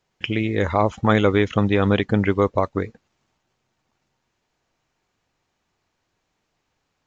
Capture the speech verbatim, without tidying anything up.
Approximately a half mile away from the American River Parkway.